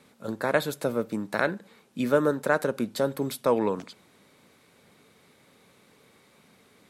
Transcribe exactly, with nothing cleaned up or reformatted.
Encara s'estava pintant i vam entrar trepitjant uns taulons.